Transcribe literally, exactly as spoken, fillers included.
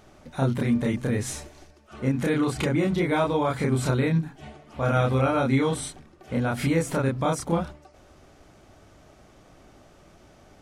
al treinta y tres. Entre los que habían llegado a Jerusalén para adorar a Dios en la fiesta de Pascua,